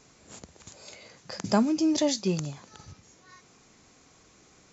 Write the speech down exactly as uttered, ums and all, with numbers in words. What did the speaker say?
когда мой день рождения